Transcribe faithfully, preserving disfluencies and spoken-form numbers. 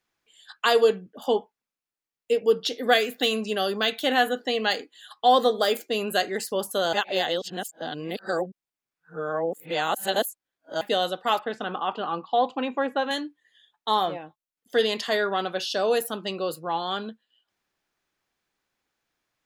I would hope it would, right, things, you know, my kid has a thing, my, all the life things that you're supposed to, I feel as a props person, I'm often on call twenty-four seven um, yeah. for the entire run of a show. If something goes wrong,